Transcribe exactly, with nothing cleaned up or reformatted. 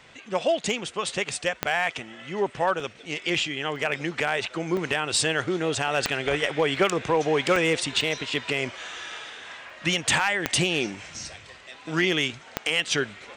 the whole team was supposed to take a step back, and you were part of the issue. You know, we got a new guys go moving down the center. Who knows how that's going to go? Yeah, well, you go to the Pro Bowl, you go to the A F C Championship game. The entire team really answered